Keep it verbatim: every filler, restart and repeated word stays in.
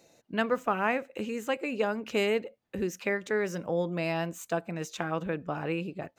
Number five, he's like a young kid whose character is an old man stuck in his childhood body. He got